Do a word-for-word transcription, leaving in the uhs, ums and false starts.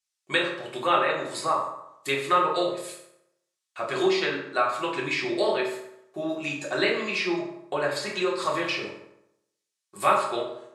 מלך פורטוגל היה מוחזר והפנה לו עורף. הפירוש של להפנות למישהו עורף הוא להתעלם ממישהו או להפסיק להיות חבר שלו. ואסקו